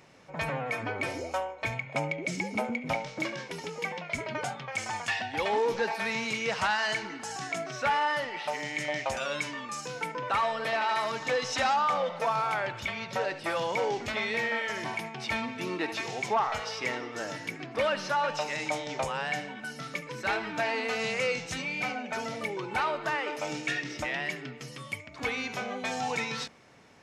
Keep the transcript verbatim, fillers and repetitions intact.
有个醉汉三十整，到了这小馆提着酒瓶，紧盯着酒馆先问多少钱一碗，三杯金猪脑袋一千，退步的